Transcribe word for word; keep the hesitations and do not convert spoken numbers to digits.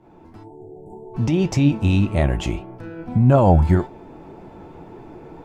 D T E Energy. Know your